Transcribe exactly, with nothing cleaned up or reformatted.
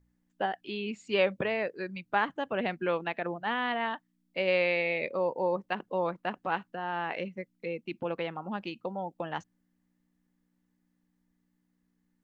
pasta y siempre eh, mi pasta, por ejemplo, una carbonara eh, o, o estas o estas pastas este, eh, tipo lo que llamamos aquí como con las